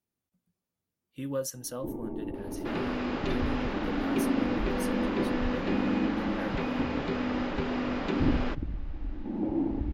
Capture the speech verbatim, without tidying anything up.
He was himself wounded as he abandoned the last American soldiers in Paraguay.